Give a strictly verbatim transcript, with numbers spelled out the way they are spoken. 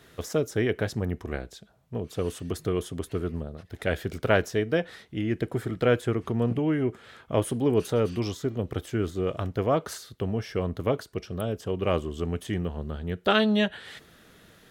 Все це якась маніпуляція. Ну, це особисто, особисто від мене. Така фільтрація йде, і таку фільтрацію рекомендую. А особливо це дуже сильно працює з антивакс, тому що антивакс починається одразу з емоційного нагнітання.